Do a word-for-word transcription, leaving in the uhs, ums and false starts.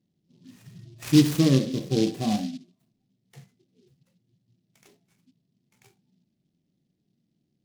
He served the full time.